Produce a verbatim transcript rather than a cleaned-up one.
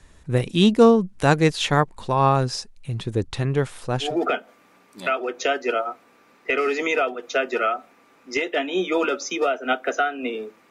The eagle dug its sharp claws into the tender flesh of the